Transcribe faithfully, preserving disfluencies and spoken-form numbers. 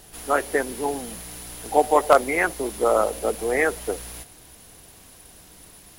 nós temos um, um comportamento da, da doença